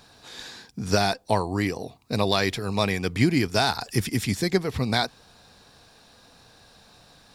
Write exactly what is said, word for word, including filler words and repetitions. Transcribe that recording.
that are real and allow you to earn money. And the beauty of that, if if you think of it from that